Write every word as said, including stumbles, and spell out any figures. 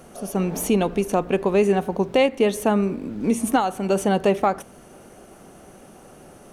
što sam sina upisala preko veze na fakultet, jer sam, mislim, znala sam da se na taj faks